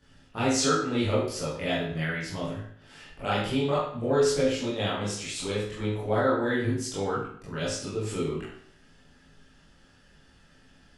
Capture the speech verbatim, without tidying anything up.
I certainly hope so, added Mary's mother. But I came up more especially now, Mister Swift, to inquire where you had stored the rest of the food.